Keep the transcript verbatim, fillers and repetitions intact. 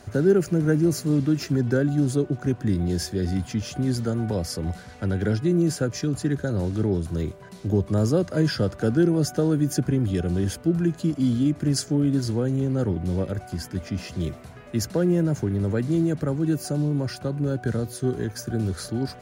Кадыров наградил свою дочь медалью за укрепление связей Чечни с Донбассом. О награждении сообщил телеканал «Грозный». Год назад Айшат Кадырова стала вице-премьером республики, и ей присвоили звание народного артиста Чечни. Испания на фоне наводнения проводит самую масштабную операцию экстренных служб